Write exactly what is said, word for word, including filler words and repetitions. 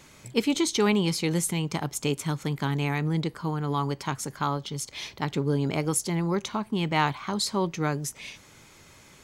If you're just joining us, you're listening to Upstate's HealthLink on Air. I'm Linda Cohen, along with toxicologist Doctor William Eggleston, and we're talking about household drugs